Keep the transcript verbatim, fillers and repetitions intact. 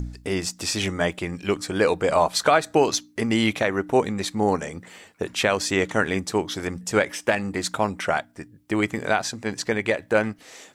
his decision-making looked a little bit off. Sky Sports in the U K reporting this morning that Chelsea are currently in talks with him to extend his contract. Do we think that that's something that's going to get done